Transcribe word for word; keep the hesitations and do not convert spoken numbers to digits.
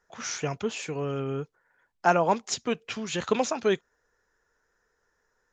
Du coup, je suis un peu sur, heu, alors un petit peu de tout. J'ai recommencé un peu avec